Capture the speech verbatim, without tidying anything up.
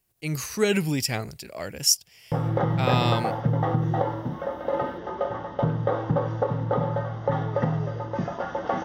incredibly talented artist. Um,